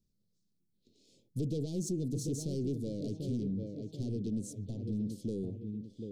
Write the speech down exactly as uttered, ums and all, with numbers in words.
With the rising of the Sisai River, I came, carried in its bubbling flow.